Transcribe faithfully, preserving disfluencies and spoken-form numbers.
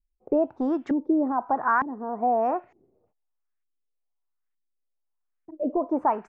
state की, जो कि यहाँ पर आ रहा है इको की साइड